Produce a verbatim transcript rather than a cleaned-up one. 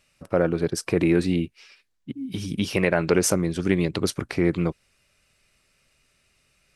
para los seres queridos y, y, y generándoles también sufrimiento, pues porque no